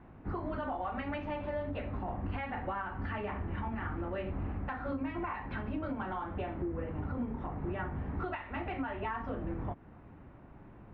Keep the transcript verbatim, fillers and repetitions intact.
คือกูจะบอกว่าแม่งไม่ใช่แค่เรื่องเก็บของแค่แบบว่าขยะในห้องน้ำนะเว้ยแต่คือแม่งแบบทั้งที่มึงมานอนเตียงกูอะไรเงี้ยคือมึงขอกูยังคือแบบแม่งเป็นมารยาทส่วนหนึ่งของ